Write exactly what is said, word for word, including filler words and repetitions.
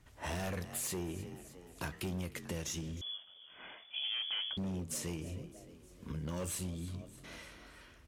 herci taky někteří, níci mnozí,